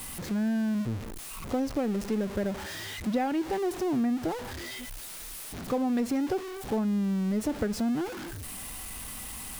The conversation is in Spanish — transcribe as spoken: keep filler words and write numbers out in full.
cosas por el estilo, pero ya ahorita en este momento, como me siento con esa persona,